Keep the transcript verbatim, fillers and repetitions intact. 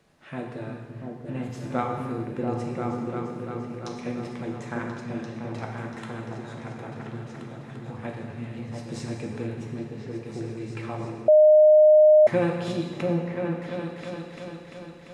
had uh, an empty battlefield ability, came to play tap, and tap and card, or had a specific ability for the colour.